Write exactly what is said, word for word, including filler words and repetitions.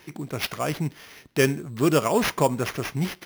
unterstreichen, denn würde rauskommen, dass das nicht